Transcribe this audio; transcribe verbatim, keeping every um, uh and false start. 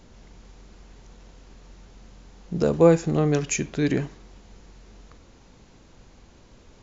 добавь номер четыре